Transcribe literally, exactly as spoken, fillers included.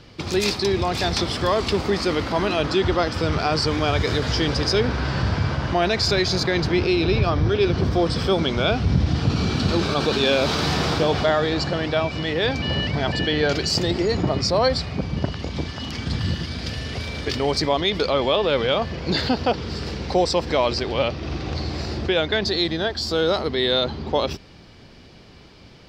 Please do like and subscribe. Feel free to have a comment. I do go back to them as and when I get the opportunity to. My next station is going to be Ely. I'm really looking forward to filming there. Oh, and I've got the, uh, the old barriers coming down for me here. I have to be a bit sneaky here, front side. A bit naughty by me, but oh well, there we are. Caught off guard, as it were. But yeah, I'm going to Ely next, so that'll be uh, quite a